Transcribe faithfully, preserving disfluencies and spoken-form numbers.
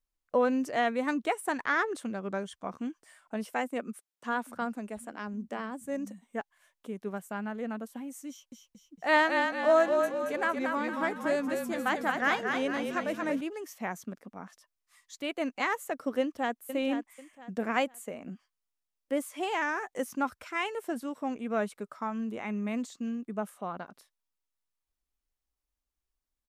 Und äh, wir haben gestern Abend schon darüber gesprochen. Und ich weiß nicht, ob ein paar Frauen von gestern Abend da sind. Ja, okay, du warst da, Annalena, das weiß ich. Ähm, und, und genau, wir wollen heute ein bisschen weiter reingehen. Ich habe euch meinen Lieblingsvers mitgebracht. Steht in erster Korinther zehn, dreizehn. Bisher ist noch keine Versuchung über euch gekommen, die einen Menschen überfordert.